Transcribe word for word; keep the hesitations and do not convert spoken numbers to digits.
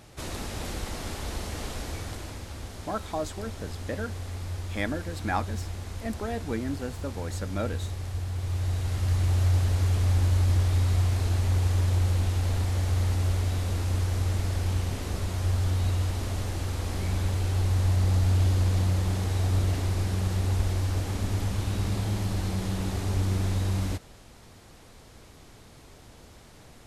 Mark Hosworth as Bitter, Hammond as Malgus, and Brad Williams as the voice of Modus.